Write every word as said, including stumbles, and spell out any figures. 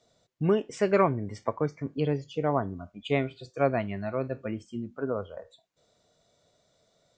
Мы с огромным беспокойством и разочарованием отмечаем, что страдания народа Палестины продолжаются.